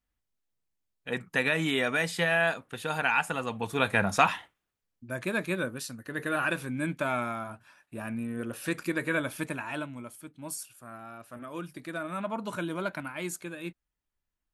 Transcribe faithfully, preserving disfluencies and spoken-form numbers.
انت جاي يا باشا في شهر عسل اظبطه لك انا، صح؟ ده كده كده يا باشا، انت كده كده عارف ان انت يعني لفيت كده كده لفيت العالم ولفيت مصر ف... فانا قلت كده انا انا برضو خلي بالك انا عايز كده ايه.